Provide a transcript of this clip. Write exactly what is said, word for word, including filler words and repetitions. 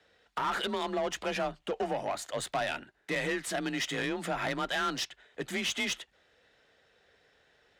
Ach, immer am Lautsprecher der Oberhorst aus Bayern. Der hält sein Ministerium für Heimat ernst. Et wichtigst,